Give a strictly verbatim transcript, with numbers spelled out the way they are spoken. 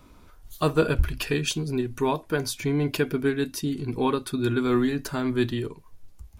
Other applications need broadband streaming capability in order to deliver real-time video.